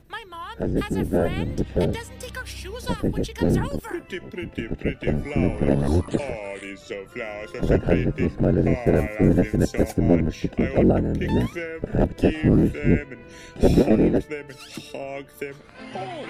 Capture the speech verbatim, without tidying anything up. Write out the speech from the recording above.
My mom has a friend that doesn't take her shoes off when she comes over. Pretty, pretty, pretty flowers. Oh, these so flowers are so pretty. Oh, I love them so much. I want to pick them, give them, and hold them, and hug them. Oh,